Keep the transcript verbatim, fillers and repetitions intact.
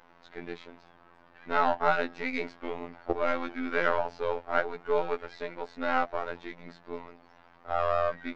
conditions. Now on a jigging spoon, what I would do there also, I would go with a single snap on a jigging spoon. Uh,